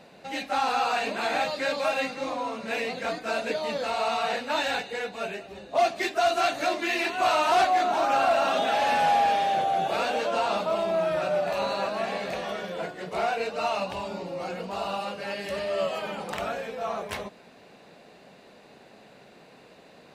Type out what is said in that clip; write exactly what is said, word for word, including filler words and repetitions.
किताए ना अकबर को नहीं कत्ल किताए ना अकबर को ओ किता जख्मी पाक पुराने अकबर दा मुरमाने अकबर दा मुरमाने